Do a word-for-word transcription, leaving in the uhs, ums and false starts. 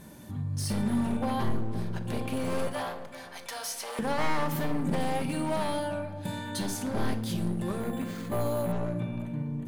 Once in a while I pick it up, I dust it off, and there you are, just like you were before.